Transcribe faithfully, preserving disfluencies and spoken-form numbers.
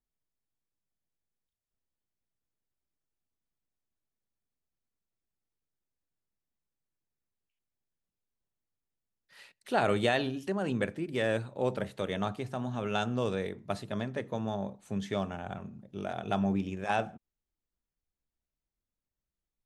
Claro, ya el tema de invertir ya es otra historia, ¿no? Aquí estamos hablando de básicamente cómo funciona la, la movilidad